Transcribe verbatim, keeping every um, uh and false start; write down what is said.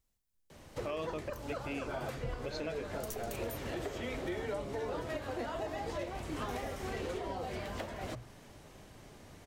اه طب ليه كتير بس نجد.